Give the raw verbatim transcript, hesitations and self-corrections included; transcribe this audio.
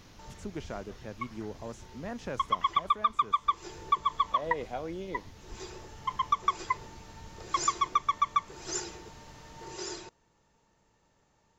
Zugeschaltet per Video aus Manchester. Hi Francis. Hey, how are you?